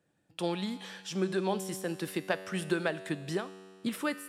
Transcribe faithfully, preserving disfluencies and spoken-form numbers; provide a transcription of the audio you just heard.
Ton lit, je me demande si ça ne te fait pas plus de mal que de bien. Il faut être